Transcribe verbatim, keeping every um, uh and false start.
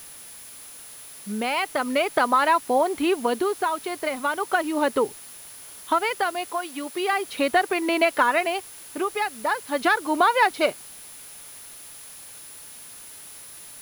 મેં તમને તમારા ફોનથી વધુ સાવચેત રહેવાનું કહ્યું હતું. હવે તમે કોઈ યુપીઆઈ છેતરપિંડીને કારણે રૂપિયા દસ હજાર ગુમાવ્યા છે.